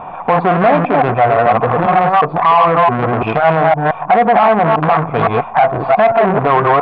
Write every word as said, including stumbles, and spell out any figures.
was a major developer who has the power to revolution, and at the time in the country, as the second